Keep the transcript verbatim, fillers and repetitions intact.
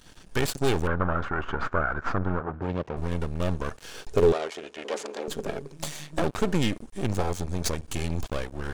Basically, a randomizer is just that. It's something that will bring up a random number that allows you to do different things with that. Now, it could be involved in things like gameplay, where